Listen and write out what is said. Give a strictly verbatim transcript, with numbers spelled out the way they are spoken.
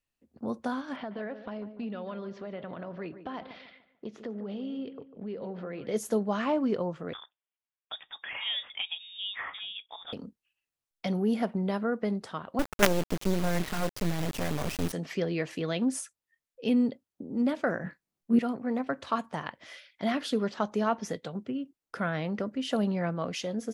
Well, duh, Heather, if I, you know, want to lose weight, I don't want to overeat, but it's the way we overeat. It's the why we overeat. And we have never been taught. What way did you learn how to manage your emotions and feel your feelings? In never. We don't, we're never taught that. And actually we're taught the opposite. Don't be crying. Don't be showing your emotions.